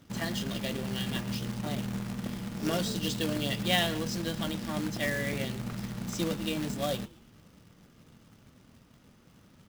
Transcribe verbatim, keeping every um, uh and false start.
attention like I do when I'm actually playing. I'm mostly just doing it, yeah, listen to funny commentary and see what the game is like.